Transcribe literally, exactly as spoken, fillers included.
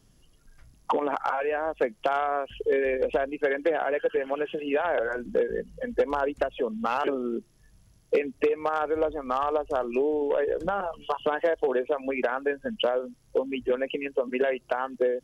con las áreas afectadas, eh, o sea, en diferentes áreas que tenemos necesidades, en tema habitacional, en temas relacionados a la salud. Hay una, una franja de pobreza muy grande en Central, dos millones quinientos mil habitantes,